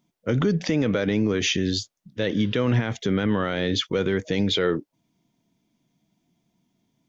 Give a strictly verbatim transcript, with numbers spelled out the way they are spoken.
A good thing about English is that you don't have to memorize whether things are